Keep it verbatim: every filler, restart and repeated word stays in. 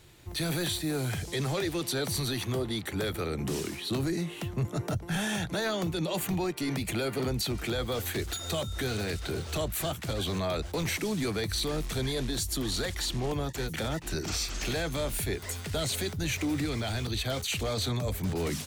Tja, wisst ihr, in Hollywood setzen sich nur die Cleveren durch, so wie ich. Naja, und in Offenburg gehen die Cleveren zu Clever Fit. Top-Geräte, Top-Fachpersonal und Studiowechsler trainieren bis zu sechs Monate gratis. Clever Fit, das Fitnessstudio in der Heinrich-Herz-Straße in Offenburg.